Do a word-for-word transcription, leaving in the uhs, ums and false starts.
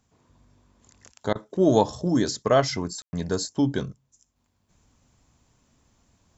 какого хуя спрашивается он недоступен